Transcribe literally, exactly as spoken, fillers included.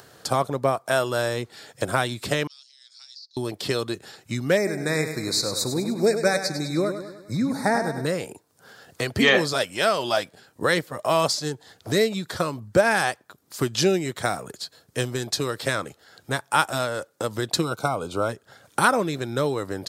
talking about L A and how you came out here in high school and killed it. You made a name for yourself. So when you went back to New York, you had a name. And people yeah. was like, yo, like Rafer Alston. Then you come back for junior college in Ventura County. Now, I, uh, uh, Ventura College, right? I don't even know where Ventura